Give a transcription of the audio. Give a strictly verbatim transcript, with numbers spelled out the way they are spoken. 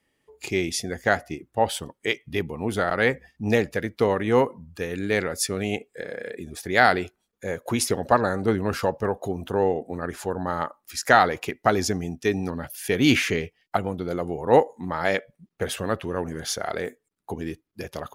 che i sindacati possono e debbono usare nel territorio delle relazioni eh, industriali. Eh, qui stiamo parlando di uno sciopero contro una riforma fiscale che palesemente non afferisce al mondo del lavoro, ma è per sua natura universale, come detta la